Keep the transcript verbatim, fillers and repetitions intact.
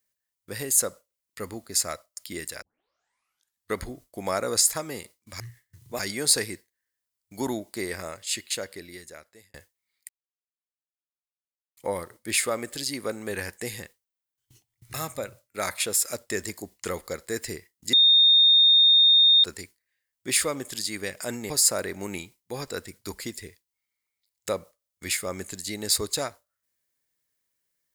वह सब प्रभु के साथ किए जाते। प्रभु कुमारावस्था में भाइयों सहित गुरु के यहाँ शिक्षा के लिए जाते हैं और विश्वामित्र जी वन में रहते हैं। वहां पर राक्षस अत्यधिक उपद्रव करते थे, जिस अधिक विश्वामित्र जी व अन्य बहुत सारे मुनि बहुत अधिक दुखी थे। तब विश्वामित्र जी ने सोचा